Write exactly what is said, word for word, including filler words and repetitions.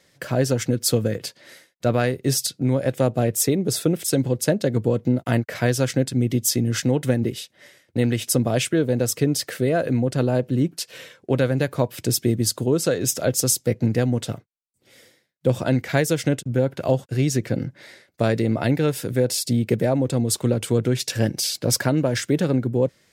Kaiserschnitt zur Welt. Dabei ist nur etwa bei zehn bis fünfzehn Prozent der Geburten ein Kaiserschnitt medizinisch notwendig. Nämlich zum Beispiel, wenn das Kind quer im Mutterleib liegt oder wenn der Kopf des Babys größer ist als das Becken der Mutter. Doch ein Kaiserschnitt birgt auch Risiken. Bei dem Eingriff wird die Gebärmuttermuskulatur durchtrennt. Das kann bei späteren Geburten